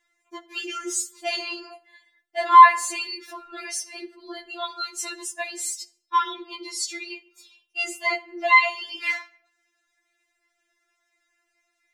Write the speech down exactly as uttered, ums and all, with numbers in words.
The biggest thing that I've seen from most people in the online service-based um, industry is that they